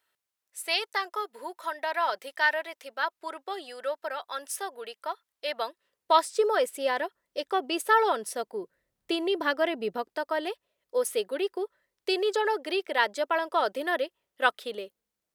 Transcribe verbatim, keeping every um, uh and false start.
ସେ ତାଙ୍କ ଭୂଖଣ୍ଡର ଅଧିକାରରେ ଥିବା ପୂର୍ବ ୟୁରୋପର ଅଂଶଗୁଡ଼ିକ ଏବଂ ପଶ୍ଚିମ ଏସିଆର ଏକ ବିଶାଳ ଅଂଶକୁ ତିନି ଭାଗରେ ବିଭକ୍ତ କଲେ ଓ ସେଗୁଡ଼ିକୁ ତିନି ଜଣ ଗ୍ରୀକ୍ ରାଜ୍ୟପାଳଙ୍କ ଅଧୀନରେ ରଖିଲେ ।